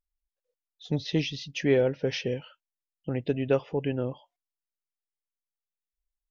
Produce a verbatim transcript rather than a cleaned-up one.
Son siège est situé à Al Fasher, dans l'État du Darfour du Nord.